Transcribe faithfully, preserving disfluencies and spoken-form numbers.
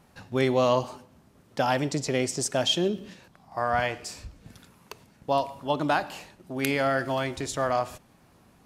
We will dive into today's discussion. All right. Well, welcome back. We are going to start off